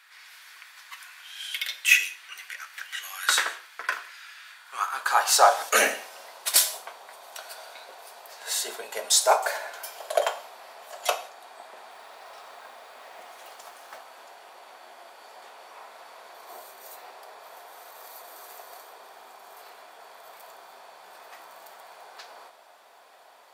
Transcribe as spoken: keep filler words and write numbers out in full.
Cheap, nip it up the pliers. Right, okay, so let's see if we can get them stuck.